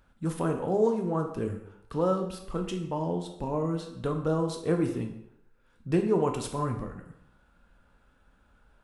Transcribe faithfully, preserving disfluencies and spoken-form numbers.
You'll find all you want there. Clubs, punching balls, bars, dumbbells, everything. Then you'll want a sparring partner.